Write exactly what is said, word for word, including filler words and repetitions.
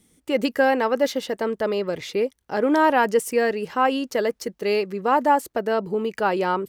नवनवत्यधिक नवदशशतं तमे वर्षे अरुणाराजस्य रिहाई चलच्चित्रे विवादास्पद भूमिकायां